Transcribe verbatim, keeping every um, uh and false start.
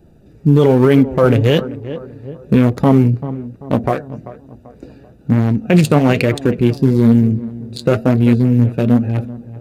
little ring part of hit, it'll come apart. Um, I just don't like extra pieces and stuff I'm using if I don't have